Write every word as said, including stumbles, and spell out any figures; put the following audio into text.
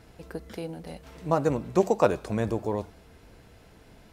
いくっていうので、まあでもどこかで止めどころ